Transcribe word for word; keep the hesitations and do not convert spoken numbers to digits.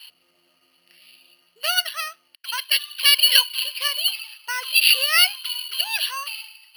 দূর হ, হতচ্ছাড়ি লক্ষ্মীছাড়ি পাজি শিয়াল, দূর হ।